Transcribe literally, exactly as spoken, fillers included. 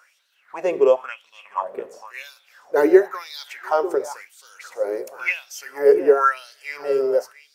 we think would open up a lot of markets. Yeah. Now you're going after conferencing first, right? Yeah. So you're, you're uh, aiming